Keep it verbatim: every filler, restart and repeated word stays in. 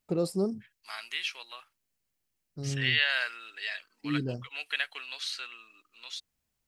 كده اصلا. ما عنديش والله. بس امم هي ال... يعني بقول لك تقيلة. ممكن ممكن اكل نص ال... نص